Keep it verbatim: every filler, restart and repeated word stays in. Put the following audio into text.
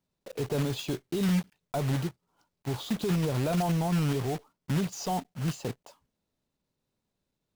est à Monsieur Elie Aboud pour soutenir l'amendement numéro mille cent dix-sept.